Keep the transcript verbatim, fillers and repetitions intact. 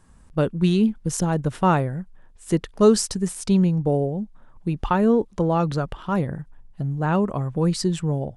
But we, beside the fire, sit close to the steaming bowl. We pile the logs up higher, and loud our voices roll.